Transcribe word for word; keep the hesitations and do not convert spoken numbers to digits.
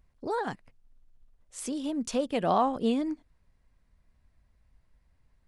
Look, see him take it all in?